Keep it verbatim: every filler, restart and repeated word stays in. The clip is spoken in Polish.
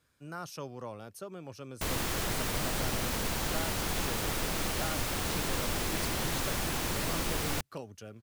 naszą rolę, co my możemy zrobić, tak, tak, tak, coachem.